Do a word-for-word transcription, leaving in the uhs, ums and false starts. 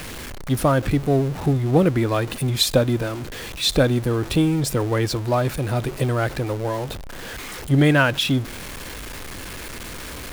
You find people who you want to be like, and you study them. You study their routines, their ways of life, and how they interact in the world. You may not achieve